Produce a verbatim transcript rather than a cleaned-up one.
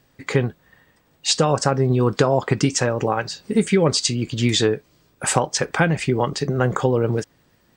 you can start adding your darker detailed lines. If you wanted to, you could use a, a felt tip pen if you wanted, and then colour in with